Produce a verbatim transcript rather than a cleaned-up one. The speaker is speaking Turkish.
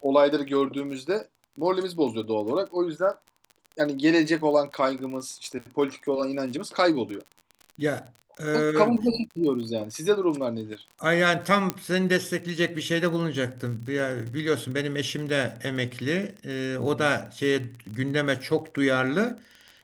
olayları gördüğümüzde moralimiz bozuyor doğal olarak. O yüzden yani gelecek olan kaygımız, işte politik olan inancımız kayboluyor. Ya e, kamuda tutuyoruz yani. Size durumlar nedir? Yani tam seni destekleyecek bir şeyde bulunacaktım. Biliyorsun benim eşim de emekli. E, o da şeye gündeme çok duyarlı.